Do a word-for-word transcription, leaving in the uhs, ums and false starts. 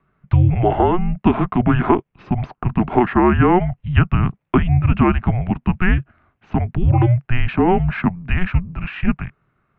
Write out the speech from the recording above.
तु महान्तः कवयः संस्कृतभाषायां यत् ऐन्द्रजालिकं वर्तते सम्पूर्णं तेषां शब्देषु दृश्यते।